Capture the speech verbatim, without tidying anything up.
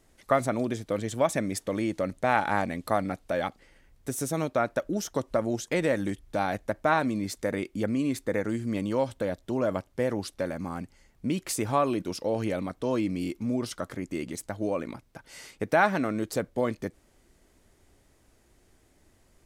Kansan Uutiset on siis Vasemmistoliiton päääänen kannattaja. Tässä sanotaan, että uskottavuus edellyttää, että pääministeri ja ministeriryhmien johtajat tulevat perustelemaan, miksi hallitusohjelma toimii murskakritiikistä huolimatta. Ja tämähän on nyt se pointti,